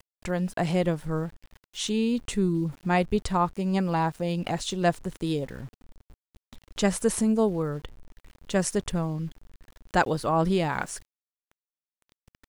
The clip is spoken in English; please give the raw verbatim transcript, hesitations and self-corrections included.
entrance ahead of her, she, too, might be talking and laughing as she left the theatre. Just a single word, just a tone, that was all he asked.